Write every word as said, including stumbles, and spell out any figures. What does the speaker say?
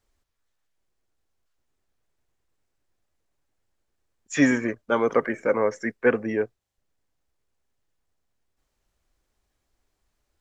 Sí, sí, sí, dame otra pista, no, estoy perdido.